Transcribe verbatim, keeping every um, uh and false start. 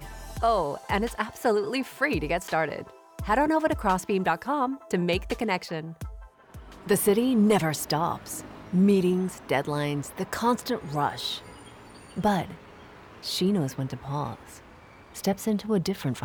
Oh, and it's absolutely free to get started. Head on over to crossbeam dot com to make the connection. The city never stops. Meetings, deadlines, the constant rush. But she knows when to pause. Steps into a different